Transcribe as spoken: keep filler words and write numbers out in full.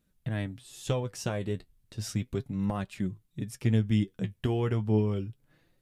And I am so excited to sleep with Machu. It's gonna be adorable.